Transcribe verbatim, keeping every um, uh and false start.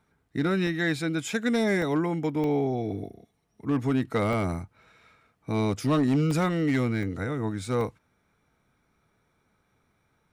이런 얘기가 있었는데 최근에 언론 보도를 보니까 어, 중앙임상위원회인가요? 여기서